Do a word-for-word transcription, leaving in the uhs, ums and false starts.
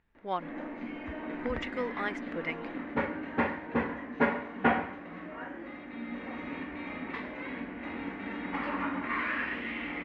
one. Portugal iced pudding.